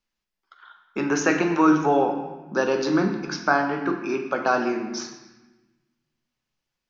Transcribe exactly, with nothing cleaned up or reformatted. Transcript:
In the Second World War, the regiment expanded to eight battalions.